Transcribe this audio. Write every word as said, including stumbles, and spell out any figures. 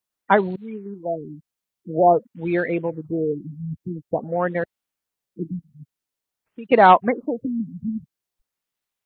I really love what we are able to do. We've got more nurses. Speak it out. Make sure